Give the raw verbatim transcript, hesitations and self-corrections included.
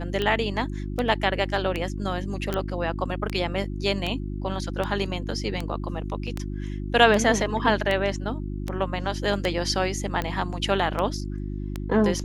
de la harina, pues la carga de calorías no es mucho lo que voy a comer porque ya me llené con los otros alimentos y vengo a comer poquito. Pero a veces mm. hacemos al revés, ¿no? Por lo menos de donde yo soy se maneja mucho el arroz. Mm. Entonces